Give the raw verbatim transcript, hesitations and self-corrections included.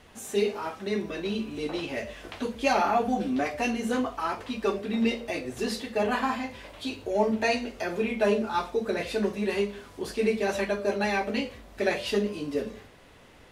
से आपने मनी लेनी है, तो क्या वो मैकेनिज्म आपकी कंपनी में एग्जिस्ट कर रहा है कि ऑन टाइम एवरी टाइम आपको कलेक्शन होती रहे? उसके लिए क्या सेटअप करना है आपने? Collection engine.